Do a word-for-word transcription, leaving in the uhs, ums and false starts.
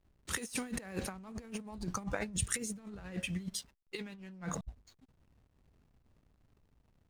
pression était à un engagement de campagne du président de la République, Emmanuel Macron.